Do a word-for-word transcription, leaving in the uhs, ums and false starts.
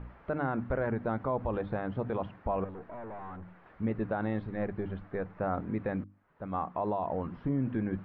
Tänään perehdytään kaupalliseen sotilaspalvelualaan. Mietitään ensin erityisesti, että miten tämä ala on syntynyt